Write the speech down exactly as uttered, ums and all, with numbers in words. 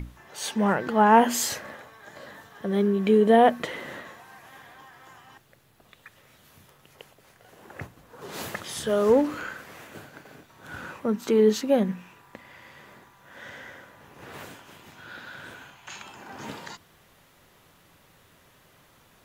smart glass, and then you do that. So let's do this again.